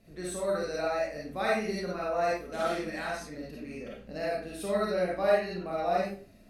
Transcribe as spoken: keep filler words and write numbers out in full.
disorder that I invited into my life without even asking it to be there. And that disorder that I invited into my life